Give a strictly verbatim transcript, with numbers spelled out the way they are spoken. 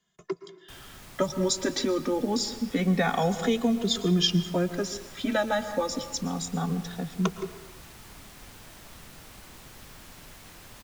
Doch musste Theodorus wegen der Aufregung des römischen Volkes vielerlei Vorsichtsmaßnahmen treffen.